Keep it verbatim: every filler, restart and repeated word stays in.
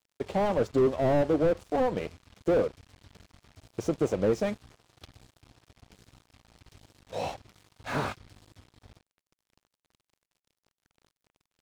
The camera's doing all the work for me. Dude, isn't this amazing?